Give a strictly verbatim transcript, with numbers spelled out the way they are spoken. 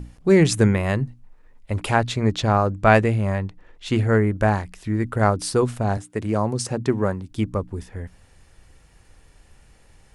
"Where's the man?" And catching the child by the hand, she hurried back through the crowd so fast that he almost had to run to keep up with her.